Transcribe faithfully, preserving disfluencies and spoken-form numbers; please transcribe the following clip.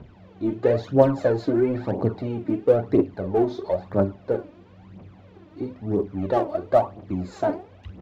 If there's one sensory faculty people take the most of granted, it would without a doubt be sight.